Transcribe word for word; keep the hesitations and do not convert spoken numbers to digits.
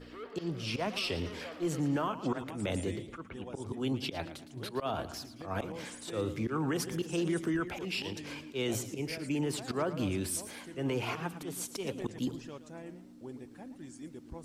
Injection is not recommended for people who inject drugs, all right? So if your risk behavior for your patient is intravenous drug use, then they have to stick with the...